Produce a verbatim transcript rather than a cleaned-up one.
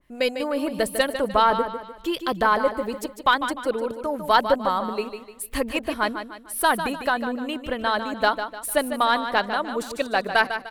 ਮੈਨੂੰ ਇਹ ਦੱਸਣ ਤੋਂ ਬਾਅਦ ਕੀ ਅਦਾਲਤ ਵਿੱਚ ਪੰਜ ਕਰੋੜ ਤੋਂ ਵੱਧ ਮਾਮਲੇ ਸਥਗਿਤ ਹਨ, ਸਾਡੀ ਕਾਨੂੰਨੀ ਪ੍ਰਣਾਲੀ ਦਾ ਸਨਮਾਨ ਕਰਨਾ ਮੁਸ਼ਕਲ ਲੱਗਦਾ ਹੈ।